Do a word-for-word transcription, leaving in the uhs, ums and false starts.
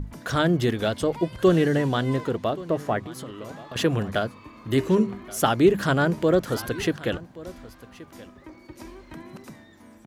खान जिर्गाचो उक्तो निर्णय मान्य करपाक तो फाटीं सरलो अशें म्हण्टात, देखून साबीर खानान परत हस्तक्षेप केलो.